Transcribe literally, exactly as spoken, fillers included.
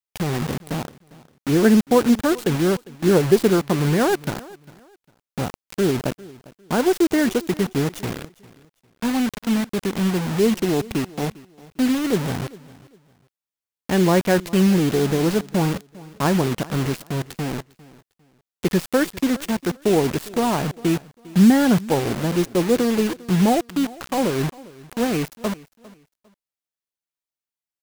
You're an important person. You're you're a visitor from America. Well, true, but I wasn't there just to get wheelchairs. I wanted to connect with the individual people who needed them. And like our team leader, there was a point I wanted to underscore too. Because First Peter chapter four describes the manifold, that is the literally multicolored grace of